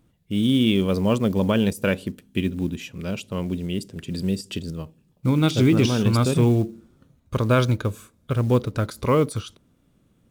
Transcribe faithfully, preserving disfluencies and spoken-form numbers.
и, возможно, глобальные страхи перед будущим, да, что мы будем есть там через месяц, через два. Ну, у нас же, видишь, у нас у продажников работа так строится, что